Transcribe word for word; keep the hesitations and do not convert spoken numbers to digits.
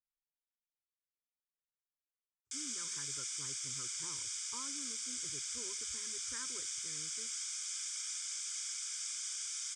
You know how to book flights and hotels. All you're missing is a tool to plan the travel experiences